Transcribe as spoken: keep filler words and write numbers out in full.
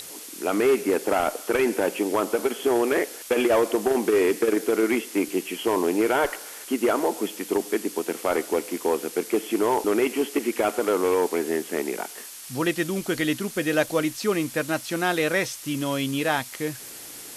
la media tra trenta e cinquanta persone. Per le autobombe e per i terroristi che ci sono in Iraq chiediamo a queste truppe di poter fare qualche cosa, perché sennò non è giustificata la loro presenza in Iraq. Volete dunque che le truppe della coalizione internazionale restino in Iraq?